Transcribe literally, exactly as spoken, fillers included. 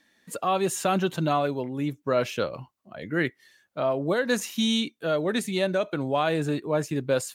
It's obvious Sandro Tonali will leave Brescia. I agree. Uh, where does he uh, where does he end up, and why is it why is he the best